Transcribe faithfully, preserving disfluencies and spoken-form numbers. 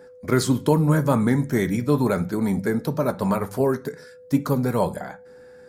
resultó nuevamente herido durante un intento para tomar Fort Ticonderoga.